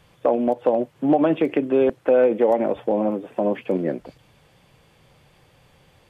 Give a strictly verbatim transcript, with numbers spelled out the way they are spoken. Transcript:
całą mocą w momencie, kiedy te działania osłonne zostaną ściągnięte.